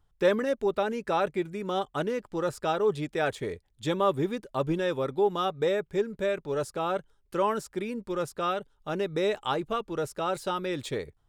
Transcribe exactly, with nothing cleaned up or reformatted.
તેમણે પોતાની કારકિર્દીમાં અનેક પુરસ્કારો જીત્યા છે, જેમાં વિવિધ અભિનય વર્ગોમાં બે ફિલ્મફેર પુરસ્કાર, ત્રણ સ્ક્રીન પુરસ્કાર અને બે આઈફા પુરસ્કાર સામેલ છે.